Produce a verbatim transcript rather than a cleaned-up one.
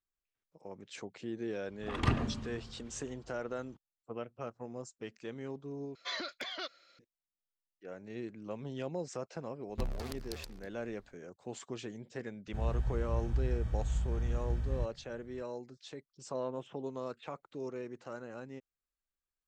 Abi çok iyiydi yani. İşte kimse Inter'den bu kadar performans beklemiyordu. Yani Lamine Yamal zaten abi, o adam on yedi yaşında neler yapıyor ya. Koskoca Inter'in Di Marco'yu aldı, Bastoni'yi aldı, Acerbi'yi aldı, çekti sağına soluna, çaktı oraya bir tane yani.